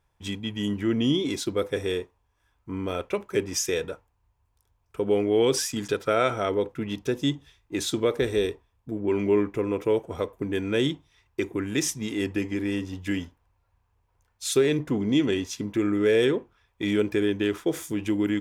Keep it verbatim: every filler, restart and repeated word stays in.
ji ɗiɗi joni e subaka he ma top kadi seeɗa toɓo ngo siltata ha waktuji tati e subaka he ɓuɓol ngol tolnoto ko hakkunde nayi e ko lesɗi e degereji joyi so en tugnima e cimtol weeyo e yontere nde fof jogori